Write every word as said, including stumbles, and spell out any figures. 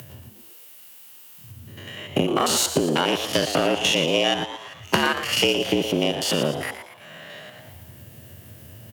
Im Osten weicht das deutsche Heer argwöhnisch mir zurück.